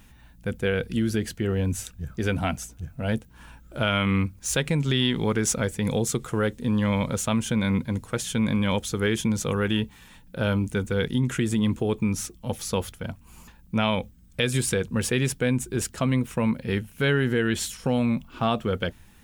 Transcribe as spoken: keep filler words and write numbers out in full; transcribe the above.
that the user experience yeah. is enhanced, yeah. right? Um, secondly, what is, I think, also correct in your assumption and, and question in your observation is already um, the, the increasing importance of software. Now, as you said, Mercedes-Benz is coming from a very, very strong hardware background.